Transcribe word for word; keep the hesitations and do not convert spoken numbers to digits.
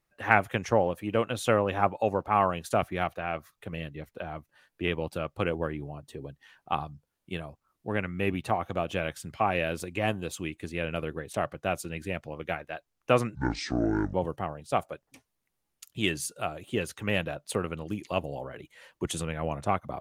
have control. If you don't necessarily have overpowering stuff, you have to have command. You have to have be able to put it where you want to. And um, you know, we're going to maybe talk about Jetixon Paez again this week because he had another great start. But that's an example of a guy that doesn't necessarily have overpowering stuff, but he is uh, he has command at sort of an elite level already, which is something I want to talk about.